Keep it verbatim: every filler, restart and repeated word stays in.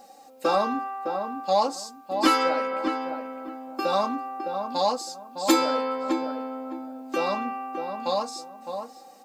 thumb, thumb, pause, pause, strike, thumb, thumb, pause, strike, thumb, thumb, pause, pause.